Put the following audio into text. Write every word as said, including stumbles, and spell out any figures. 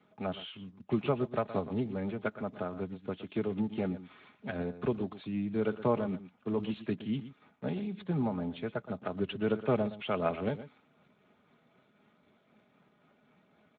nasz kluczowy pracownik będzie tak naprawdę w istocie kierownikiem produkcji, dyrektorem logistyki, no i w tym momencie tak naprawdę, czy dyrektorem sprzedaży,